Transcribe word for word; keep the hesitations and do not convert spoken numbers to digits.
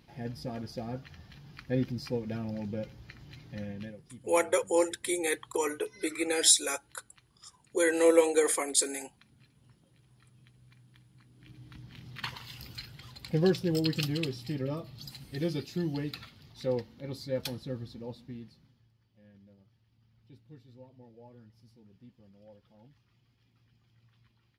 head side to side. Then you can slow it down a little bit, and it'll keep. What the old king had called beginner's luck were no longer functioning. Conversely, what we can do is speed it up. It is a true wake, so it'll stay up on the surface at all speeds, and uh, just pushes a lot more water and sits a little bit deeper in the water column.